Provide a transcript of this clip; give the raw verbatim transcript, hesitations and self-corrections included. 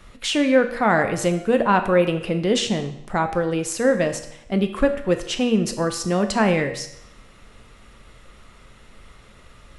Make sure your car is in good operating condition, properly serviced, and equipped with chains or snow tires.